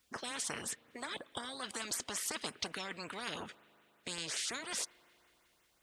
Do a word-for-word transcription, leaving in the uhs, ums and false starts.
classes, not all of them specific to Garden Grove. Be sure to